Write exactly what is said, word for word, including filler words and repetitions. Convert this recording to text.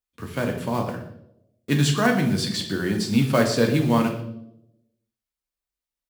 prophetic father. In describing this experience, Nephi said he wanted